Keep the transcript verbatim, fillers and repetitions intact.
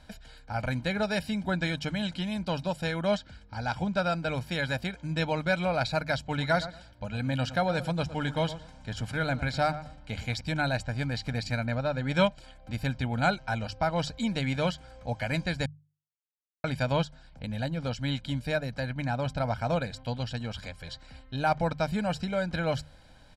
al reintegro de cincuenta y ocho mil quinientos doce euros a la Junta de Andalucía, es decir, devolverlo a las arcas públicas por el menoscabo de fondos públicos que sufrió la empresa que gestiona la estación de esquí de Sierra Nevada debido, dice el tribunal, a los pagos indebidos o carentes de realizados en el año dos mil quince a determinados trabajadores, todos ellos jefes. La aportación osciló entre los